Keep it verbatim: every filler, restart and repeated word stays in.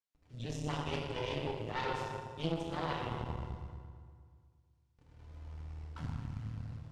Just not being able, guys, in time.